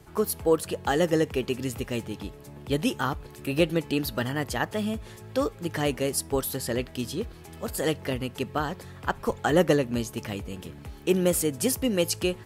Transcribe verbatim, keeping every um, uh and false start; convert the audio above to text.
कुछ स्पोर्ट्स की अलग अलग कैटेगरीज दिखाई देगी। यदि आप क्रिकेट में टीम्स बनाना चाहते हैं तो दिखाए गए स्पोर्ट्स से सेलेक्ट कीजिए और सेलेक्ट करने के बाद आपको अलग अलग मैच दिखाई देंगे। इनमें से जिस भी मैच के